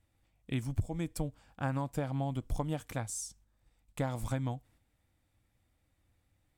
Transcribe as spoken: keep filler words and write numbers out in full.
et vous promettons un enterrement de première classe, car vraiment,